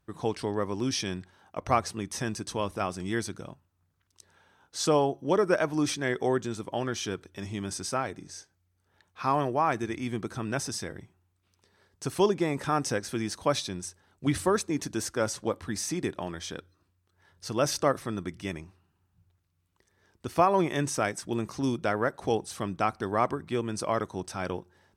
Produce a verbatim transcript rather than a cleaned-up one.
agricultural revolution approximately ten to twelve thousand years ago. So what are the evolutionary origins of ownership in human societies? How and why did it even become necessary? To fully gain context for these questions, we first need to discuss what preceded ownership. So let's start from the beginning. The following insights will include direct quotes from Doctor Robert Gilman's article titled